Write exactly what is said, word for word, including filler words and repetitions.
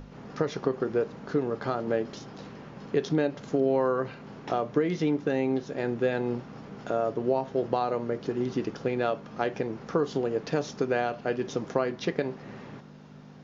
pressure cooker that Kuhn Rikon makes. It's meant for uh, braising things, and then uh, the waffle bottom makes it easy to clean up. I can personally attest to that. I did some fried chicken